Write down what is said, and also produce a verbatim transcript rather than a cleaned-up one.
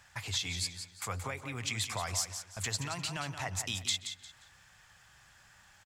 Packages for a greatly reduced price of just ninety-nine pence each.